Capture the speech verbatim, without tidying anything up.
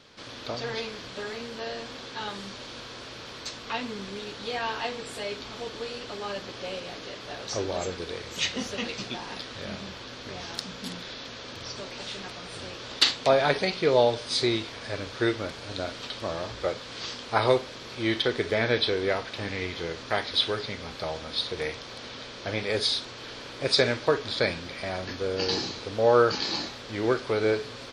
During during the, um, I'm re- yeah, I would say probably a lot of the day I did those. So a lot of the days. Specific to that. Yeah. Mm-hmm. Yeah. Mm-hmm. Still catching up on sleep. Well, I think you'll all see an improvement in that tomorrow, but I hope you took advantage of the opportunity to practice working with dullness today. I mean, it's it's an important thing, and the the more you work with it,